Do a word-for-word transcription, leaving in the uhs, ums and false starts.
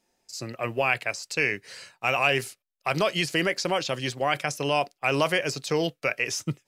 and, and Wirecast too. And I've I've not used vMix so much. I've used Wirecast a lot. I love it as a tool, but it's